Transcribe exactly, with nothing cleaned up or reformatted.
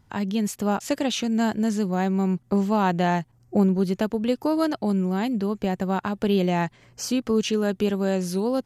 агентства, сокращенно называемым ВАДА. Он будет опубликован онлайн до пятого апреля. Си получила первое золото